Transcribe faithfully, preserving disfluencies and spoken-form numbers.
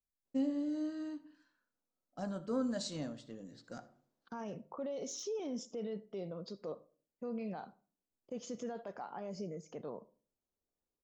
ええ、あの、どんな支援をしてるんですか？はい。これ、支援してるっていうのをちょっと表現が適切だったか怪しいですけど、